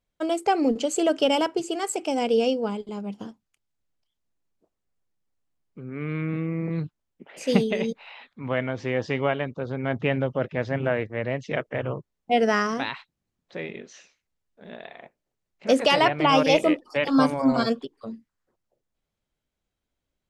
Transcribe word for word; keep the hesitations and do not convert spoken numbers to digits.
No está mucho. Si lo quiere a la piscina, se quedaría igual, la verdad. Mm, Sí, bueno, si es igual, entonces no entiendo por qué hacen la diferencia, pero ¿verdad? bah, sí, es- eh, creo Es que que a la sería mejor playa es ir, un eh, ver poquito más como, romántico.